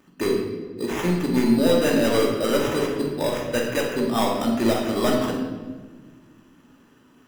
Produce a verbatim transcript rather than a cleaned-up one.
Good. It seemed to be more than ever a restless impulse that kept him out until after luncheon.